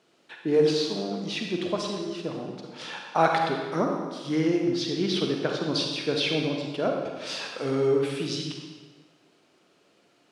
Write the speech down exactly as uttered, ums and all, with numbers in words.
Et elles sont issues de trois séries différentes. Acte un, qui est une série sur des personnes en situation de handicap, euh, physique